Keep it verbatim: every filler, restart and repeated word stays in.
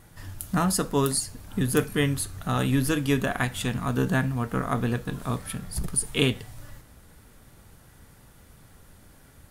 Now suppose user prints uh, user give the action other than what are available options. Suppose eight.